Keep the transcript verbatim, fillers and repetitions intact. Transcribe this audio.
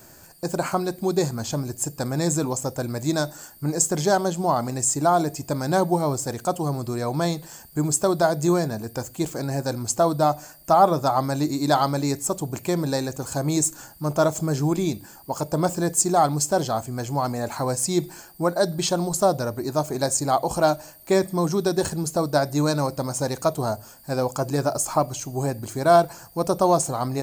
إثر حملة مداهمة شملت ست منازل وسط المدينة من استرجاع مجموعة من السلع التي تم نهبها وسرقتها منذ يومين بمستودع الديوانة. للتذكير فإن هذا المستودع تعرض عملي إلى عملية سطو بالكامل ليلة الخميس من طرف مجهولين، وقد تمثلت السلع المسترجعة في مجموعة من الحواسيب والأدبشة المصادرة بالإضافة إلى سلع أخرى كانت موجودة داخل مستودع الديوانة وتم سرقتها، هذا وقد لاذ أصحاب الشبهات بالفرار وتتواصل عمليات